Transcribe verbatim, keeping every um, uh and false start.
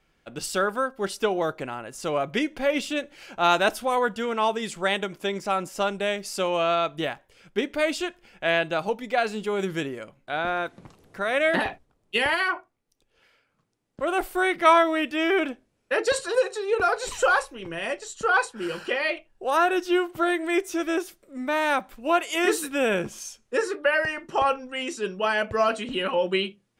The server, we're still working on it, so uh, be patient. Uh, that's why we're doing all these random things on Sunday. So uh, yeah, be patient, and uh, hope you guys enjoy the video. Uh, Crater? Yeah? Where the freak are we, dude? Just, you know, just trust me, man. Just trust me, okay? Why did you bring me to this map? What is this? This is a very important reason why I brought you here, homie.